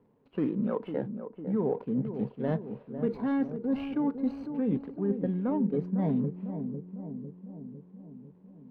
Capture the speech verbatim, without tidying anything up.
Stream, Yorkshire, York in particular, which has the shortest street with the longest name.